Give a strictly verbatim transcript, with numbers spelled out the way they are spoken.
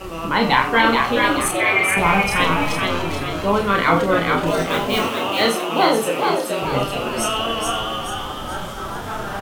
My background, background is a lot of time, time going on outdoor and outdoor with my family, as well as